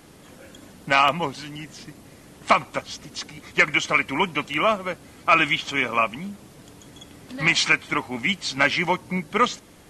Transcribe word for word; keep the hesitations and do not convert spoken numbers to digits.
Námořníci. Fantastický. Jak dostali tu loď do té lahve. Ale víš, co je hlavní? Ne. Myslet trochu víc na životní prostředí.